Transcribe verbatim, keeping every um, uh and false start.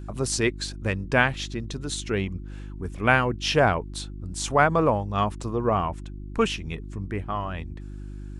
The other six then dashed into the stream with loud shouts and swam along after the raft, pushing it from behind.